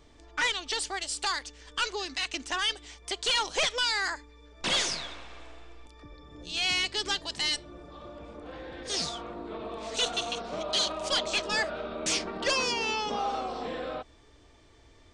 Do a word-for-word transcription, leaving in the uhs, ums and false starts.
I know just where to start. I'm going back in time to kill Hitler! Yeah, good luck with that. Eat foot, Hitler!